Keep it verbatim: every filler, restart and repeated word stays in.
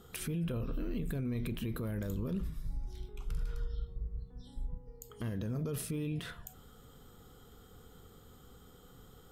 filter, you can make it required as well. Add another field.